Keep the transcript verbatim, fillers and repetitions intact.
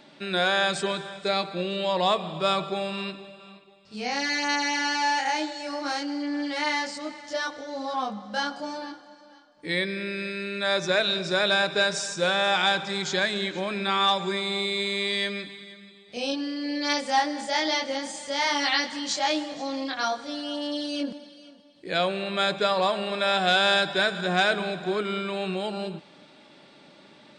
الناس اتقوا ربكم يا أيها الناس اتقوا ربكم إن زلزلة الساعة شيء عظيم إن زلزلة الساعة شيء عظيم يوم ترونها تذهل كل مرضعة